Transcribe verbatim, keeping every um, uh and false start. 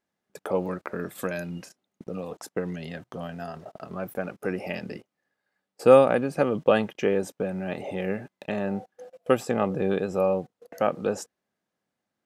the coworker, friend, little experiment you have going on. Um, I found it pretty handy. So I just have a blank J S bin right here, and first thing I'll do is I'll drop this